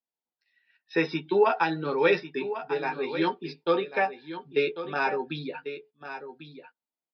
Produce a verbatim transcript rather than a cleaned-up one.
Se sitúa al noroeste de la región histórica de Moravia.